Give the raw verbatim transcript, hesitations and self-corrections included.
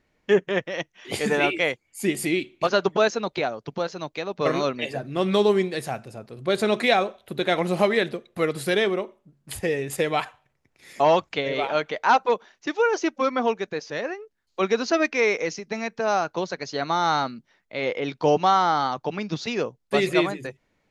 ¿Que te Sí, noquee? sí, sí. O sea, tú puedes ser noqueado, tú puedes ser noqueado, pero Pero no no, dormirte. exacto, no, no domin- exacto, exacto. Tú puedes ser noqueado, tú te quedas con los ojos abiertos, pero tu cerebro se, se va. Ok, Se va. ok. Ah, pues, si fuera así, pues mejor que te ceden. Porque tú sabes que existen estas cosas que se llaman eh, el coma, coma inducido, Sí, sí, sí, sí. básicamente.